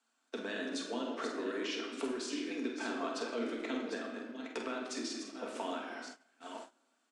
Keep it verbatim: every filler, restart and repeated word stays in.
Amends one preparation for receiving the power to overcome them, like the baptism of fire.